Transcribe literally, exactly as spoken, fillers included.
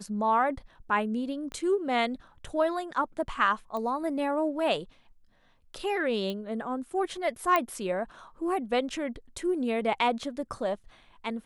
was marred by meeting two men toiling up the path along the narrow way, carrying an unfortunate sightseer who had ventured too near the edge of the cliff and